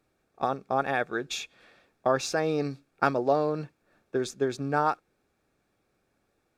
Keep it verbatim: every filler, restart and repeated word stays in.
on, on average, are saying, I'm alone. There's, there's not